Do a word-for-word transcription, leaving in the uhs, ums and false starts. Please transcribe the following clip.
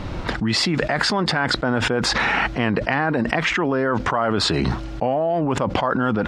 receive excellent tax benefits, and add an extra layer of privacy, all with a partner that